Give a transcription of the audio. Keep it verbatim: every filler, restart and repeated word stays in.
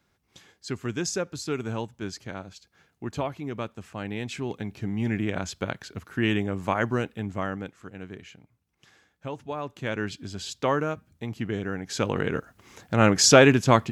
So for this episode of the Health Bizcast, we're talking about the financial and community aspects of creating a vibrant environment for innovation. Health Wildcatters is a startup, incubator, and accelerator, and I'm excited to talk to